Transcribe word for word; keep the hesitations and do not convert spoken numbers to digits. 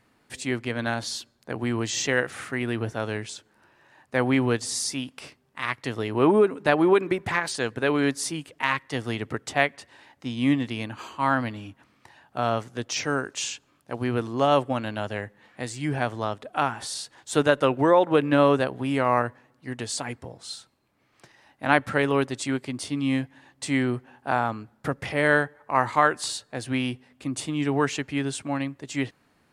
gift you have given us, that we would share it freely with others, that we would seek actively, we would, that we wouldn't be passive, but that we would seek actively to protect the unity and harmony of the church, that we would love one another as you have loved us, so that the world would know that we are your disciples. And I pray, Lord, that you would continue to um, prepare our hearts as we continue to worship you this morning, that you would